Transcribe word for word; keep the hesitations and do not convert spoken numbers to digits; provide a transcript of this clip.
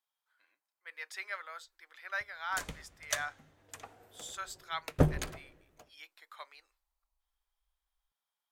Men jeg tænker vel også, det er vel heller ikke rart, hvis det er så stramt, at det, I ikke kan komme ind.